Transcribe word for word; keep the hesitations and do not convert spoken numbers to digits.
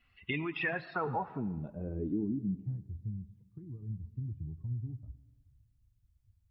in which, as so often, uh, your leading character seems pretty well indistinguishable from his author.